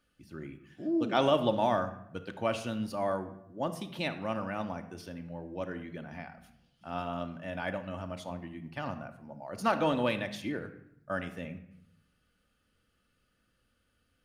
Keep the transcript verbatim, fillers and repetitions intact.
three. Look, I love Lamar, but the questions are, once he can't run around like this anymore, what are you going to have? Um, and I don't know how much longer you can count on that from Lamar. It's not going away next year or anything.